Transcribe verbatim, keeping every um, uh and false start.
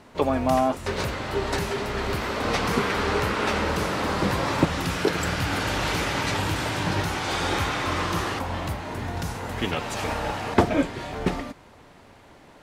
と思います。ピーナッツ